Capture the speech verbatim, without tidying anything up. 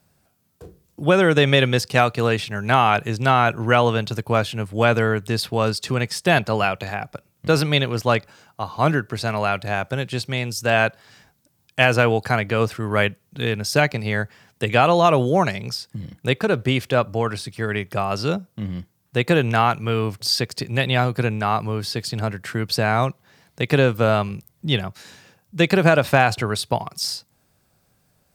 whether they made a miscalculation or not is not relevant to the question of whether this was to an extent allowed to happen. Doesn't mean it was like one hundred percent allowed to happen. It just means that, as I will kind of go through right in a second here, they got a lot of warnings. Mm-hmm. They could have beefed up border security at Gaza. Mm-hmm. They could have not moved sixteen. Netanyahu could have not moved sixteen hundred troops out. They could have, um, you know, they could have had a faster response.